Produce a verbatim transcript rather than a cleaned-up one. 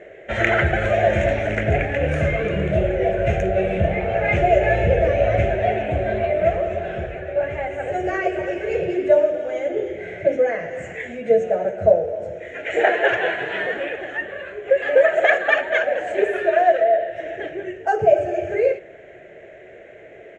Just got a cold. She said it. Okay, so the three